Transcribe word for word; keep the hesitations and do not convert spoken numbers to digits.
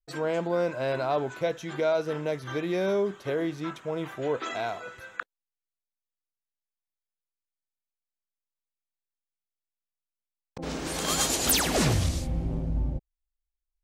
rambling, and I will catch you guys in the next video. Terry Z twenty-four out.